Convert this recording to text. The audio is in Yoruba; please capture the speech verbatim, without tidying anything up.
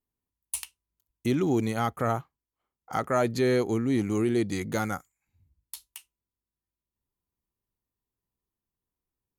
Ìlú wo ni Accra? Accra jẹ́ olú ìlú orílẹ̀-èdè Ghana.